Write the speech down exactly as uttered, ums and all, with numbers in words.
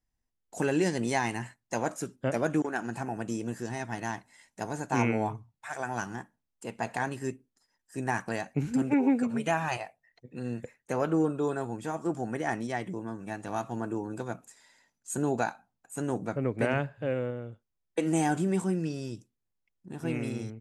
คนละเรื่องกับนิยายนะแต่ว่าสุดฮะแต่ว่าดูน่ะมันทำออกมาดีมันคือให้อภัยได้แต่ว่าสตาร์วอืม อ r ภาคหลังๆอ่ะเจ็ดแปดเก้านี่คือคือหนักเลยอ่ะทนดูเกือบไม่ได้ อ่ะอืมแต่ว่าดูดูนะผมชอบคือผมไม่ได้อ่านนิยายดูมาเหมือนกันแต่ว่าพอมาดูมันก็แบบสนุกอ่ะสนุกแบบเป็นสนุกนะเออเป็นแนวที่ไม่ค่อยมีไม่ค่อืม ค่อยมี